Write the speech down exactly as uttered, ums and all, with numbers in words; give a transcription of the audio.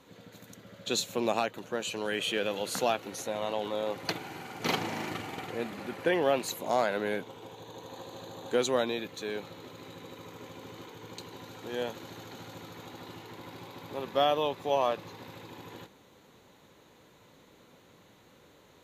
just from the high compression ratio, that little slapping sound, I don't know. And the thing runs fine. I mean, it goes where I need it to. Yeah, not a bad little quad.